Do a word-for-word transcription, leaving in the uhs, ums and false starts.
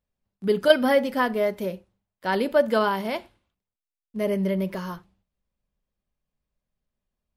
बिल्कुल भय दिखा गए थे। कालीपद गवाह है, नरेंद्र ने कहा।